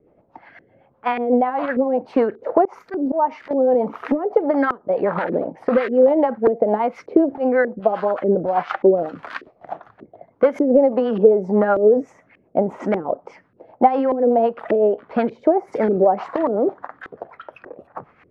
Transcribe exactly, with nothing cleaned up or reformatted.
And now you're going to twist the blush balloon in front of the knot that you're holding so that you end up with a nice two-fingered bubble in the blush balloon. This is going to be his nose and snout. Now you want to make a pinch twist in the blush balloon.